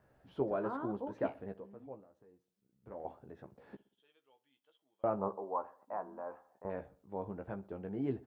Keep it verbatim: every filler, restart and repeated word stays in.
Så, eller skons ah, okay. beskaffenhet då, för att hålla sig bra liksom. Så är det bra att byta skor varannan år eller eh, var hundrafemtionde mil.